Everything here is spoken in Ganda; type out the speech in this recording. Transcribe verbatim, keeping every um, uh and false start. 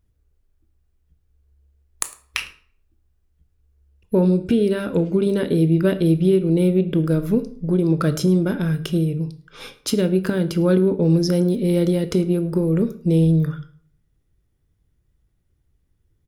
Omupiira ogulina ebiba ebyeru n'ebiddugavu guli mu katimba akeeru. Kirabika nti waliwo omuzannyi eyali ateebye ggoolo n'enywa.